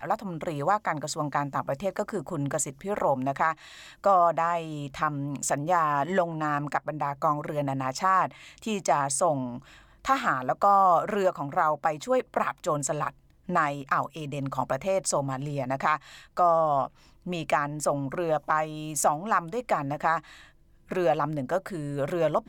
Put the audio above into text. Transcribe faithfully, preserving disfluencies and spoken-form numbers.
รัฐมนตรีว่าการกระทรวงการต่างประเทศก็คือคุณกสิทธิ์พิรมนะคะก็ได้ทำสัญญาลงนามกับบรรดากองเรือนานาชาติที่จะส่งทหารแล้วก็เรือของเราไปช่วยปราบโจรสลัดในอ่าวเอเดนของประเทศโซมาเลียนะคะก็มีการส่งเรือไปสองลำด้วยกันนะคะเรือลำหนึ่งก็คือเรือลบ